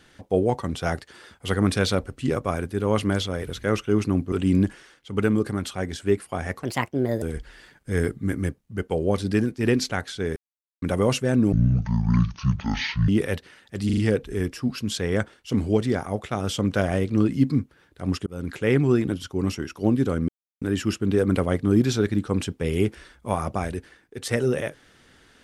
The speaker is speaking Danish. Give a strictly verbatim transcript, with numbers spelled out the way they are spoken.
borgerkontakt, og så kan man tage sig af papirarbejde. Det er der også masser af. Der skal jo skrives nogle bøger lignende, så på den måde kan man trækkes væk fra at have kontakten med, øh, øh, med, med, med borgere. Så det, det er den slags... Øh, men der vil også være nogle, det er vigtigt at sige, at, at de her øh, tusind sager, som hurtigt er afklaret, som der er ikke noget i dem. Der har måske været en klage mod en, og det skal undersøges grundigt, og når de suspenderer, men der var ikke noget i det, så der kan de komme tilbage og arbejde. Tallet er